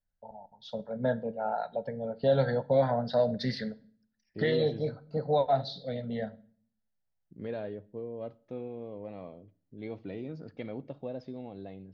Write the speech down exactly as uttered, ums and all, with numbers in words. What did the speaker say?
Oh, sorprendente, la, la tecnología de los videojuegos ha avanzado muchísimo. Sí, ¿Qué, sí, qué, sí. qué jugás hoy en día? Mira, yo juego harto, bueno, League of Legends. Es que me gusta jugar así como online.